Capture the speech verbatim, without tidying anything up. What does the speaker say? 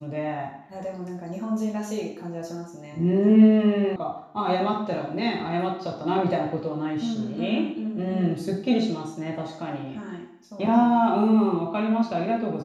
ので、あ、でもなんか日本人らしい感じはしますうね。ーん、なんか、あ、謝ったらね、謝っちゃったなみたいなことはないうんし、うんうんううん。ん、すっきりしますね、確かに。はい、そいやうですね。ー、うん、わかりました。ありがとうご